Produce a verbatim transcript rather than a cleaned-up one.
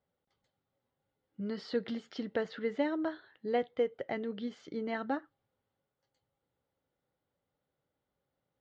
Ne se glisse-t-il pas sous les herbes, latet anugis in herba?